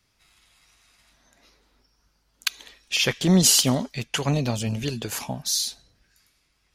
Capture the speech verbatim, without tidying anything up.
Chaque émission est tournée dans une ville de France.